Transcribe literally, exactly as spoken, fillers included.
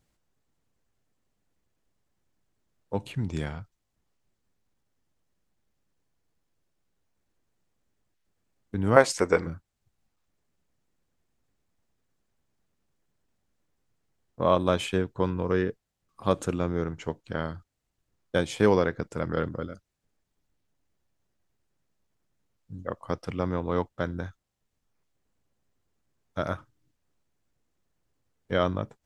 O kimdi ya? Üniversitede mi? Vallahi Şevko'nun orayı hatırlamıyorum çok ya. Yani şey olarak hatırlamıyorum böyle. Yok hatırlamıyorum, o yok bende. Aa, ya anlat.